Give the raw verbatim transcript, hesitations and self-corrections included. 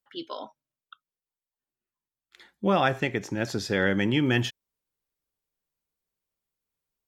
people? Well, I think it's necessary. I mean, you mentioned